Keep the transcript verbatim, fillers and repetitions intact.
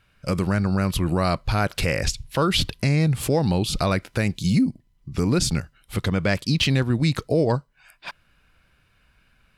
of the Random Rounds with Rob podcast. First and foremost, I'd like to thank you, the listener, for coming back each and every week, or